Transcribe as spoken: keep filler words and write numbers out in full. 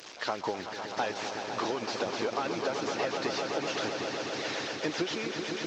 Erkrankung als Grund dafür an. Das ist heftig umstritten. Inzwischen